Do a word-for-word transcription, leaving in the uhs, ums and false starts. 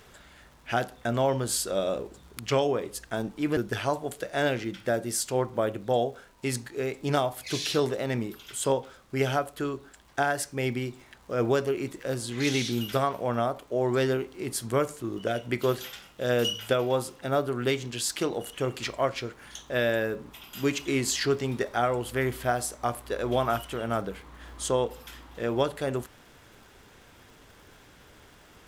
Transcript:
had enormous uh, draw weights, and even the half of the energy that is stored by the bow is uh, enough to kill the enemy. So we have to ask maybe uh, whether it has really been done or not, or whether it's worth to do that, because uh, there was another legendary skill of Turkish archer, uh, which is shooting the arrows very fast after one after another. So uh, what kind of